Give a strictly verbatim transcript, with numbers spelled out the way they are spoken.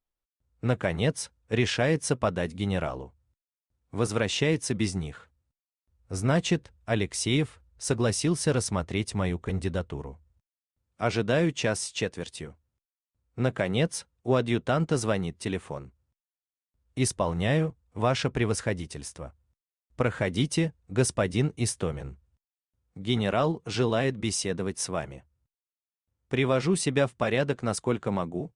Наконец, решается подать генералу. Возвращается без них. Значит, Алексеев согласился рассмотреть мою кандидатуру. Ожидаю час с четвертью. Наконец, у адъютанта звонит телефон. Исполняю, ваше превосходительство. Проходите, господин Истомин. Генерал желает беседовать с вами. Привожу себя в порядок насколько могу,